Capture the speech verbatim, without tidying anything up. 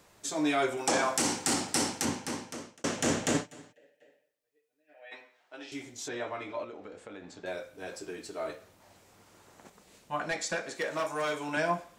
It's on the oval now. And as you can see, I've only got a little bit of filling to there, there to do today. Right, next step is get another oval now.